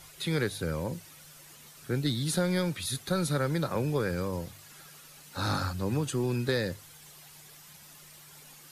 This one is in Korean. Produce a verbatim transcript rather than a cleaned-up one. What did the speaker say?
팅을 했어요. 그런데 이상형 비슷한 사람이 나온 거예요. 아, 너무 좋은데